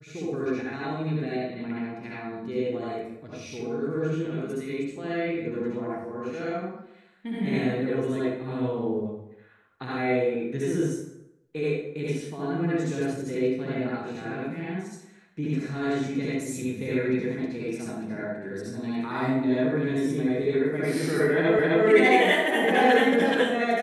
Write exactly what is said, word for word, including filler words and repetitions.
version. Halloween Event in my hometown did like a shorter version of the stage play, the original Rock Horror Show, and it was like, oh, I this is it. It's fun when it's just a stage play, not the Shadowcast, because you get to see very different takes on the characters, and like I'm never gonna see my favorite Frankenstein ever ever again.